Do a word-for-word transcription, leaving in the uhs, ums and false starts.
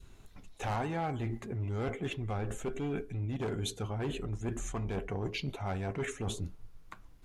Thaya liegt im nördlichen Waldviertel in Niederösterreich und wird von der Deutschen Thaya durchflossen.